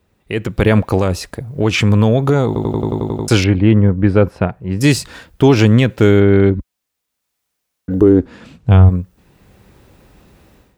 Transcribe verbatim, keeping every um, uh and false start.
Это прям классика. Очень много, к сожалению, без отца. И здесь тоже нет как бы